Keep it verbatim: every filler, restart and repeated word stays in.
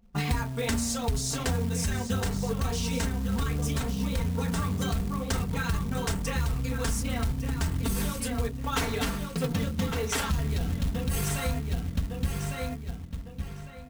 Happened so soon, the sound of a rushing mighty wind right from the throne of God, no doubt it was him. He filled him with fire to build the desire. The next thing, the next thing, the next thing.